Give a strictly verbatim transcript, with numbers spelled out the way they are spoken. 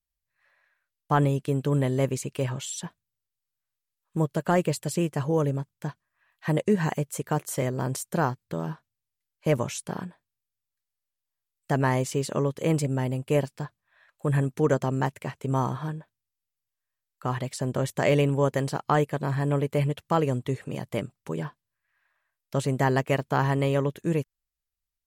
Paniikin tunne levisi kehossa. Mutta kaikesta siitä huolimatta hän yhä etsi katseellaan Straattoa, hevostaan. Tämä ei siis ollut ensimmäinen kerta, kun hän pudota mätkähti maahan. kahdeksantoista elinvuotensa aikana hän oli tehnyt paljon tyhmiä temppuja. Tosin tällä kertaa hän ei ollut yrittänyt.